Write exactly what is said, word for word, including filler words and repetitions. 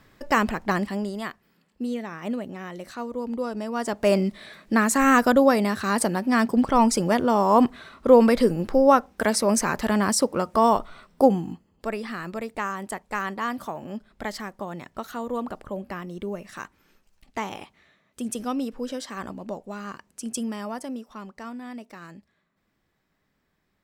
การผลักดันครั้งนี้เนี่ยมีหลายหน่วยงานเลยเข้าร่วมด้วยไม่ว่าจะเป็น NASA ก็ด้วยนะคะสำนักงานคุ้มครองสิ่งแวดล้อมรวมไปถึงพวกกระทรวงสาธารณสุขแล้วก็กลุ่มบริหารบริการจัดการด้านของประชากรเนี่ยก็เข้าร่วมกับโครงการนี้ด้วยค่ะแต่จริงๆก็มีผู้เชี่ยวชาญออกมาบอกว่าจริงๆแม้ว่าจะมีความก้าวหน้าในการ